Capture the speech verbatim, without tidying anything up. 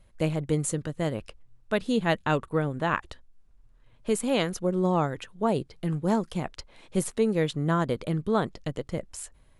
They had been sympathetic, but he had outgrown that. His hands were large, white, and well kept, his fingers knotted and blunt at the tips.